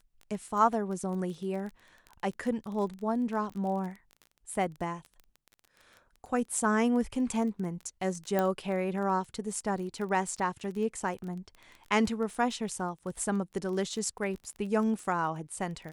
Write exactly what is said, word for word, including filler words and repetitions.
"If Father was only here, I couldn't hold one drop more," said Beth, quite sighing with contentment as Jo carried her off to the study to rest after the excitement and to refresh herself with some of the delicious grapes the Jungfrau had sent her.